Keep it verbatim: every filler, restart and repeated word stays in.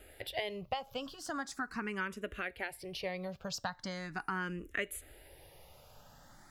And Beth, thank you so much for coming on to the podcast and sharing your perspective. Um, it's